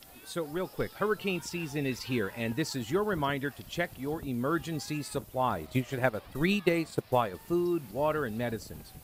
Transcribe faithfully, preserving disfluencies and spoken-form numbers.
So real quick, hurricane season is here, and this is your reminder to check your emergency supplies. You should have a three-day supply of food, water, and medicines.